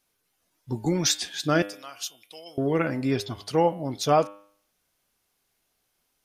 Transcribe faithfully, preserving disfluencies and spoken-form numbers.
Begûnst sneintenachts om tolve oere en giest noch troch oant saterdeitemoarn.